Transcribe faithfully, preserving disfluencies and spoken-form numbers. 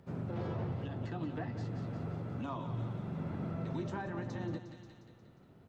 Not coming back? No. If we try to return to...